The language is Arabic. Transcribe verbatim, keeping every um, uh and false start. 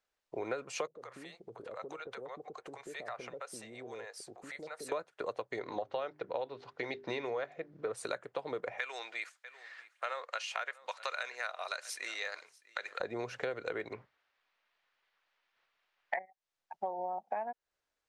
والناس بتشكر فيه، وبتبقى كل التقييمات ممكن تكون فيك عشان بس يجيبوا ناس، وفي في نفس الوقت بتبقى تقييم مطاعم بتبقى واخدة تقييم اتنين وواحد، بس الأكل بتاعهم بيبقى حلو ونضيف. أنا مش عارف بختار أنهي على أساس إيه يعني، فدي- دي مشكلة بتقابلني. هو فعلا